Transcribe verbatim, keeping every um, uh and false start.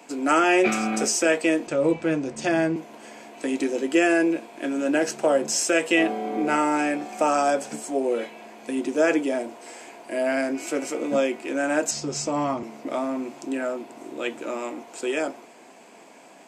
The nine to second to open the ten. Then you do that again, and then the next part, second, nine, five, four. Then you do that again, and for the for like, and then that's the song. Um, you know, like um, so yeah.